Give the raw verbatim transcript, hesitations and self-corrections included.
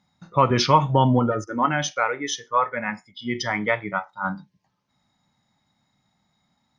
پادشاه با ملازمانش برای شکار به نزدیکی جنگلی رفتند.